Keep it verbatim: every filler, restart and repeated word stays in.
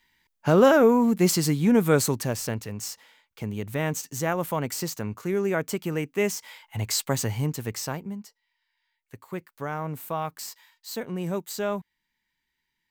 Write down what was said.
Hello, this is a universal test sentence. Can the advanced xylophonic system clearly articulate this and express a hint of excitement? The quick brown fox certainly hopes so.